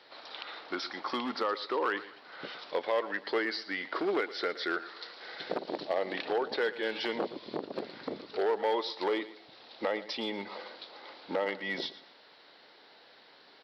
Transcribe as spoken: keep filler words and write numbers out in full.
This concludes our story of how to replace the coolant sensor on the Vortec engine or most late nineteen nineties